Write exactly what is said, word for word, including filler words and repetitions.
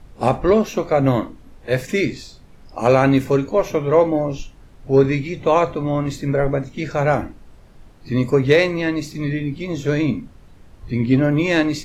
Απλός ο κανόν, ευθύς, αλλά ανηφορικός ο δρόμος που οδηγεί το άτομο στην πραγματική χαρά, την οικογένεια στην ειρηνική ζωή, την κοινωνία